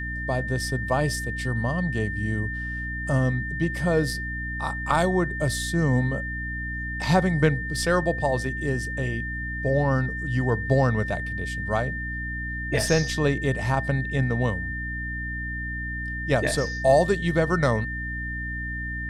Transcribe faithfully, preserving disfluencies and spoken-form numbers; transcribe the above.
by this advice that your mom gave you, um, because I, I would assume, having been cerebral palsy is a born, you were born with that condition, right? Yes. Essentially, it happened in the womb. Yeah, yes. So all that you've ever known